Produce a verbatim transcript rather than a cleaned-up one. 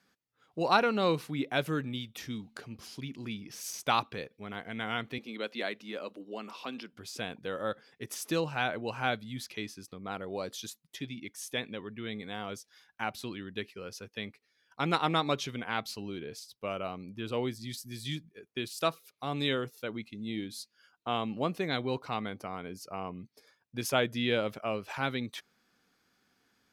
Well, I don't know if we ever need to completely stop it. When I and I'm thinking about the idea of one hundred percent, there are it still ha- will have use cases no matter what. It's just to the extent that we're doing it now is absolutely ridiculous. I think I'm not I'm not much of an absolutist, but um, there's always use there's use, there's stuff on the earth that we can use. Um, one thing I will comment on is um, this idea of of having to